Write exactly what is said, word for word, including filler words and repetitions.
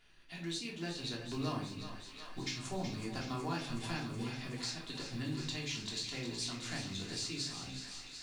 had received letters at Boulogne, which informed me that my wife and family had accepted an invitation to stay with some friends at the seaside.